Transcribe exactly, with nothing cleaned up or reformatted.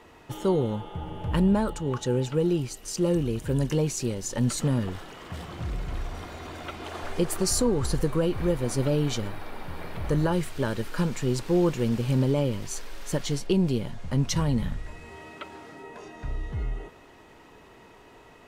thaw, and meltwater is released slowly from the glaciers and snow. It's the source of the great rivers of Asia, the lifeblood of countries bordering the Himalayas, such as India and China.